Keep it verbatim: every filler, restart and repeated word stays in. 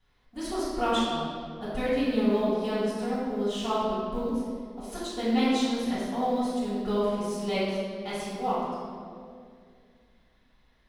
This was Proshka, a thirteen-year-old youngster who was shod with boots of such dimensions as almost to engulf his legs as he walked.